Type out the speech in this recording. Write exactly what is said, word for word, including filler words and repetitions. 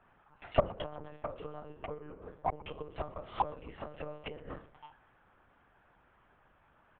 aceptaban la captura del pueblo junto con San Pascual y San Sebastián.